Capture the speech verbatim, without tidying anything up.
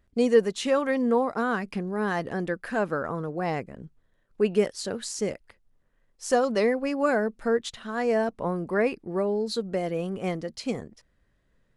Neither the children nor I can ride under cover on a wagon. We get so sick. So there we were, perched high up on great rolls of bedding and a tent.